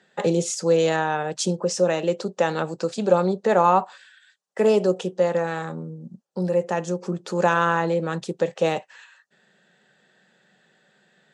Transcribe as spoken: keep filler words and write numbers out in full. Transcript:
e le sue uh, cinque sorelle, tutte hanno avuto fibromi, però credo che per um, un retaggio culturale, ma anche perché